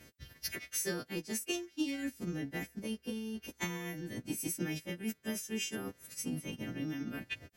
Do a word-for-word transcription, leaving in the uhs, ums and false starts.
So I just came here for my birthday cake, and this is my favorite pastry shop since I can remember.